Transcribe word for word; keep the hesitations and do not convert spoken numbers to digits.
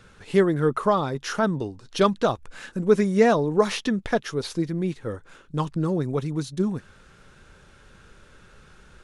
hearing her cry, trembled, jumped up, and with a yell rushed impetuously to meet her, not knowing what he was doing.